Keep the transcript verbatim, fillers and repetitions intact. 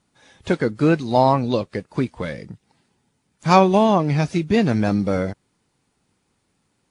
took a good long look at Queequeg. "How long hath he been a member?"